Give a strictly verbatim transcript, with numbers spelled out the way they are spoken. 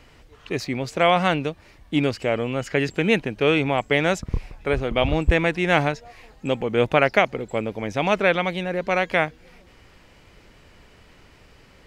estuvimos trabajando y nos quedaron unas calles pendientes. Entonces dijimos, apenas resolvamos un tema de tinajas, nos volvemos para acá. Pero cuando comenzamos a traer la maquinaria para acá,